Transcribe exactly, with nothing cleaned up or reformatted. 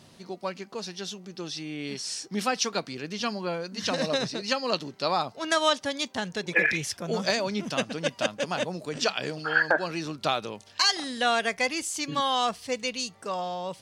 dico qualche cosa già subito si mi faccio capire, diciamo, diciamola così, diciamola tutta, va. Una volta ogni tanto ti capiscono. Eh, ogni tanto, ogni tanto, ma comunque già è un, un buon risultato. Allora, carissimo Federico,